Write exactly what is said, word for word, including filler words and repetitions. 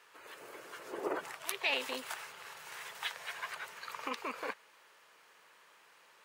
Hi, baby.